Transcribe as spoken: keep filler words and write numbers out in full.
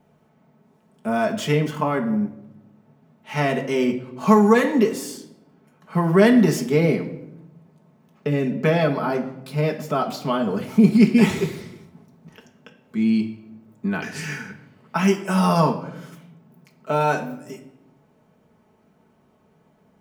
uh, James Harden had a horrendous, horrendous game. And bam, I can't stop smiling. Be nice. I, oh. Uh,